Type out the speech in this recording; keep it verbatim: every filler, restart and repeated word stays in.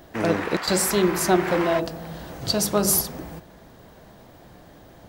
But it just seemed something that just was